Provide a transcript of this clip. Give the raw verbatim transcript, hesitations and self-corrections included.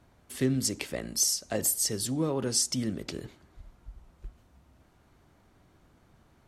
Filmsequenz als Zäsur oder Stilmittel.